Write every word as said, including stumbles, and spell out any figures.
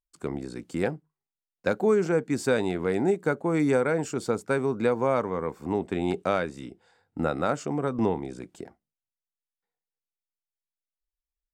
языке такое же описание войны, какое я раньше составил для варваров внутренней Азии на нашем родном языке.